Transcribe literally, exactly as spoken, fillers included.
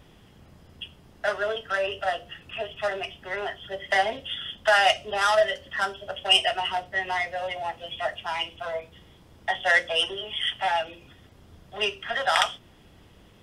a really great, like, postpartum experience with Finn. But now that it's come to the point that my husband and I really want to start trying for a third baby, um, we put it off